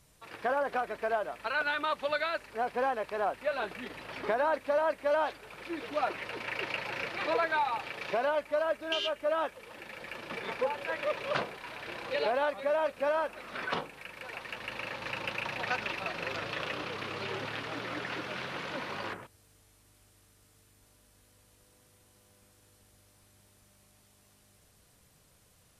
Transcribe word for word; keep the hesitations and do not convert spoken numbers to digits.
كرارة كاكا كرارة كرارة ما فول غاز لا كرارة كرار يلا جيب كرار كرار كرار جيب واحد فول غاز كرار كرار جناب كرار كرار كرار كرار